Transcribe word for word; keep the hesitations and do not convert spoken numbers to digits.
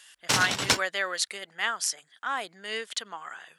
If I knew where there was good mousing, I'd move tomorrow.